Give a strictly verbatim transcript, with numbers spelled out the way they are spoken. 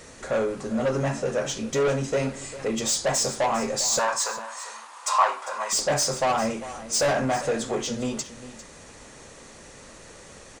code, and none of the methods actually do anything. They just specify a certain type, and they specify certain methods which need